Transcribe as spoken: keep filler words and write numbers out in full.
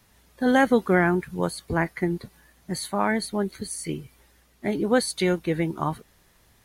The level ground was blackened as far as one could see, and it was still giving off